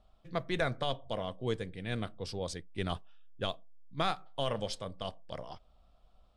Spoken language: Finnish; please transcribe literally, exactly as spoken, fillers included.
Mä pidän Tapparaa kuitenkin ennakkosuosikkina ja mä arvostan Tapparaa.